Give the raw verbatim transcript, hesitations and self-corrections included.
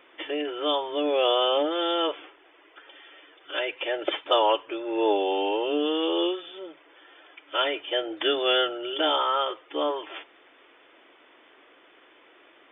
is on the roof. I can start the wars. I can do a lot of